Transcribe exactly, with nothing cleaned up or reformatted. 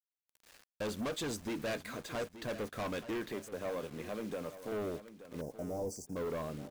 As much as the, that type type of comment irritates the hell out of me, having done a full, you know, analysis mode on